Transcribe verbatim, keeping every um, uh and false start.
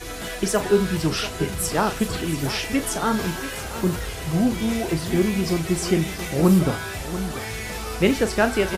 ist auch irgendwie so spitz, ja, fühlt sich irgendwie so spitz an und, und Voodoo ist irgendwie so ein bisschen runder. Wenn ich das Ganze jetzt